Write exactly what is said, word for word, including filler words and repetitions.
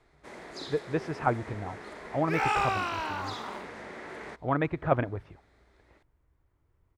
Th- this is how you can know. I want to make a covenant with you. I want to make a covenant with you.